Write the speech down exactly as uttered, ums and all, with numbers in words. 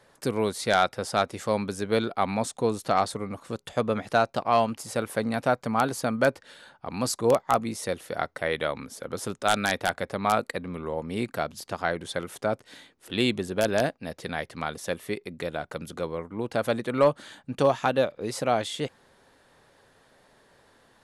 روسيا تساتيفون بزبل أم موسكو تأثر نخفتحو بمحتاج تقاوم تسلفنياتات تمال سنبت أم موسكو عبي سلف أكايدهم سبسلطان نايتا كتما قدم الومي كابز تخايدو سلفتات فلي بزبلة نتي نايت مال سلفي إقلا كمز قبر لو تفلت له انتو حدا عسرا الشيح